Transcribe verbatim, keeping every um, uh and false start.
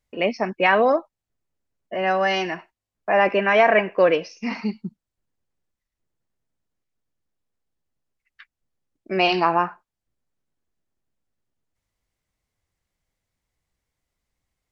¿Vale, Santiago? Pero bueno, para que no haya rencores. Venga, va.